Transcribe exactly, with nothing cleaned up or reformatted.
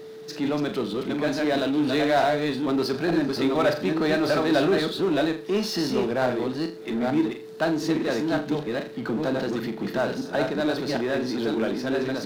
kilómetros, ¿no? Casi a la luz llega, cuando se prende pues en horas pico ya no se ve la luz. Ese es lo grave, el vivir tan cerca de Quito y con tantas dificultades. Hay que dar las facilidades y regularizar las